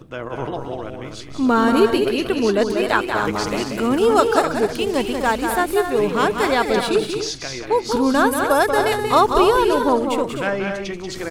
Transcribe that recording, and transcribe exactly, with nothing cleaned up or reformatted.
મારી ટિકિટ મુલતવી રાખવા માટે ઘણી વખત બુકિંગ અધિકારી સાથે વ્યવહાર કર્યા પછી હું ઘૃણાસ્પદ અને અપ્રિય અનુભવું છું.